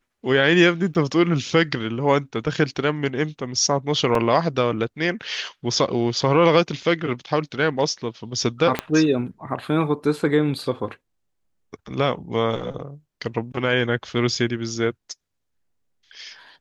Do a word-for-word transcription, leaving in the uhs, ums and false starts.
ويا عيني يا ابني، انت بتقول الفجر، اللي هو انت داخل تنام من امتى؟ من الساعة اتناشر ولا واحدة ولا اتنين، وص... وسهران لغاية الفجر بتحاول تنام اصلا، فما صدقت. حرفيا حرفيا كنت لسه جاي من السفر. لا، ما كان ربنا يعينك في روسيا دي بالذات.